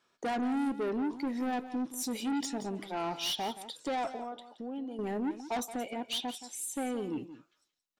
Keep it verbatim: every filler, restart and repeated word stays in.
Daneben gehörten zur Hinteren Grafschaft der Ort Hoheningen aus der Erbschaft Sayn.